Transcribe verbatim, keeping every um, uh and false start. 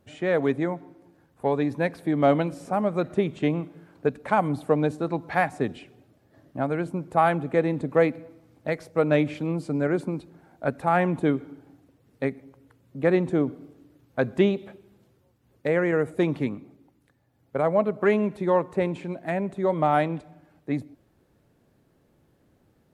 share with you for these next few moments some of the teaching that comes from this little passage. Now, there isn't time to get into great explanations, and there isn't a time to uh, get into a deep area of thinking. But I want to bring to your attention and to your mind these